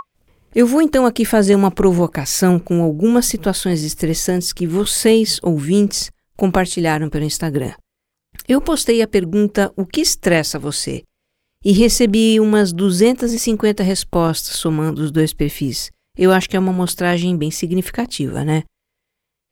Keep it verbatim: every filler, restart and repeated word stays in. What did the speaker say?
Eu vou então aqui fazer uma provocação com algumas situações estressantes que vocês, ouvintes, compartilharam pelo Instagram. Eu postei a pergunta "O que estressa você?" e recebi umas duzentas e cinquenta respostas somando os dois perfis. Eu acho que é uma amostragem bem significativa, né?